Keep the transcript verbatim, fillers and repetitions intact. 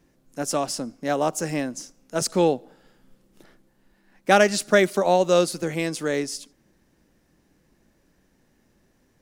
That's awesome. Yeah, lots of hands. That's cool. God, I just pray for all those with their hands raised.